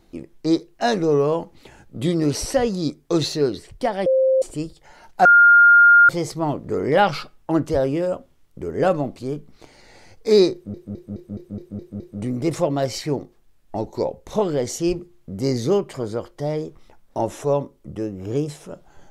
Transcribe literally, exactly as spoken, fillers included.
et indolore d'une saillie osseuse caractéristique à l'affaissement de l'arche antérieure de l'avant-pied et d'une déformation encore progressive des autres orteils en forme de griffe